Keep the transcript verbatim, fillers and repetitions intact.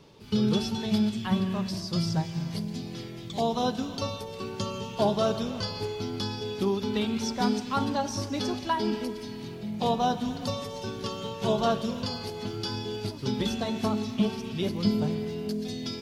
Lust nicht einfach so sein, aber du, aber du, du denkst ganz anders, nicht so klein, du, aber du, aber du, du bist einfach echt mir wohl fein.